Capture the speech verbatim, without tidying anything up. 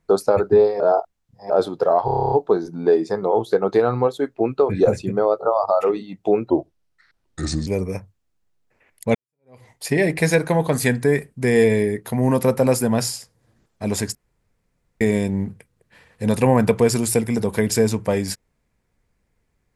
tarde a, a su trabajo, pues le dicen, no, usted no tiene almuerzo y punto, y así me va a trabajar hoy y punto. Eso Es es verdad. Bueno, sí, hay que ser como consciente de cómo uno trata a las demás, a los ex- en, en otro momento puede ser usted el que le toca irse de su país